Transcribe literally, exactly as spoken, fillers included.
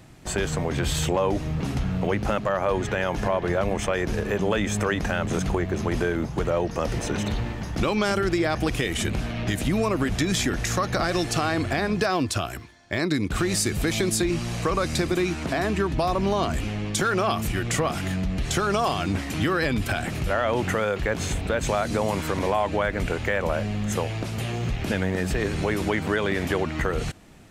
The system was just slow. We pump our hose down probably, I'm gonna say, at least three times as quick as we do with the old pumping system. No matter the application, if you want to reduce your truck idle time and downtime and increase efficiency, productivity, and your bottom line, turn off your truck. Turn on your N PAC. Our old truck, that's that's like going from a log wagon to a Cadillac. So, I mean, it's, it, we, we've really enjoyed the truck.